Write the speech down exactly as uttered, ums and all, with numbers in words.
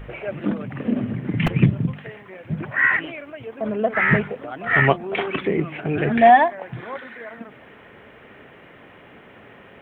நல்ல சன்லைட். ஆமா, சன்லைட்.